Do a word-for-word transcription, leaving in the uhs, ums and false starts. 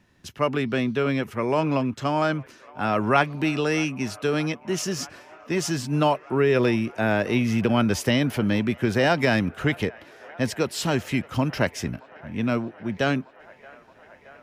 He's probably been doing it for a long, long time. Uh, rugby league is doing it. This is this is not really uh, easy to understand for me because our game, cricket, has got so few contracts in it. You know, we don't